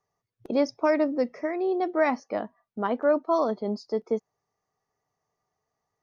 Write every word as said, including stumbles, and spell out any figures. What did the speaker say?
It is part of the Kearney, Nebraska Micropolitan Statistical Area.